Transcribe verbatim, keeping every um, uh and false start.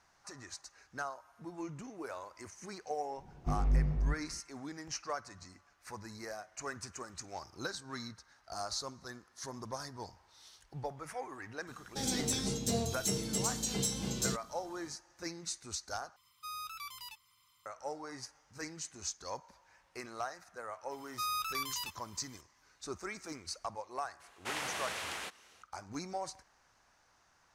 strategist. Now, we will do well if we all uh, embrace a winning strategy for the year twenty twenty-one. Let's read uh, something from the Bible. But before we read, let me quickly say this, that in life, there are always things to start, there are always things to stop. In life, there are always things to continue. So three things about life, winning strategy. And we must